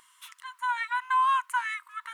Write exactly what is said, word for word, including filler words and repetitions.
จะตายก็นอกใจกู